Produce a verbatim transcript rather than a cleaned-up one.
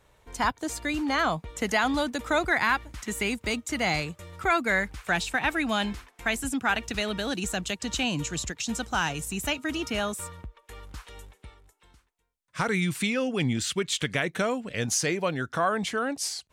Tap the screen now to download the Kroger app to save big today. Kroger, fresh for everyone. Prices and product availability subject to change. Restrictions apply. See site for details. How do you feel when you switch to Geico and save on your car insurance?